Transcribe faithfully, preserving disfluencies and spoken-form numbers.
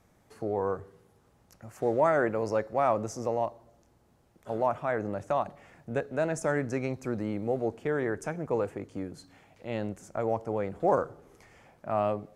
for, for Wired, I was like, wow, this is a lot, a lot higher than I thought. Th then I started digging through the mobile carrier technical F A Qs, and I walked away in horror. Uh,